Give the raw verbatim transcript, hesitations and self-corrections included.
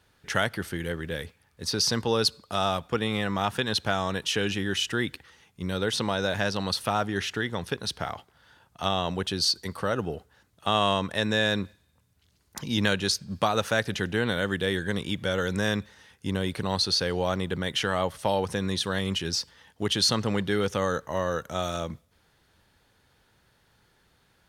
Track your food every day. It's as simple as uh, putting in a MyFitnessPal and it shows you your streak. You know, there's somebody that has almost five year streak on FitnessPal, um, which is incredible. Um, and then, you know, just by the fact that you're doing it every day, you're going to eat better. And then, you know, you can also say, well, I need to make sure I fall within these ranges, which is something we do with our, our, um,